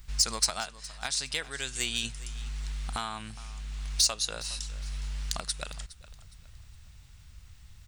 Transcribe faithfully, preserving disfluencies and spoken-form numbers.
So it looks like that. Actually, get rid of the um, subsurf. Looks better.